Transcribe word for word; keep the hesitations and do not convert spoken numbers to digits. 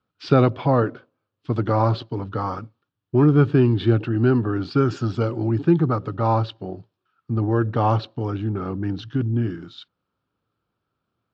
set apart for the gospel of God. One of the things you have to remember is this, is that when we think about the gospel, and the word gospel, as you know, means good news.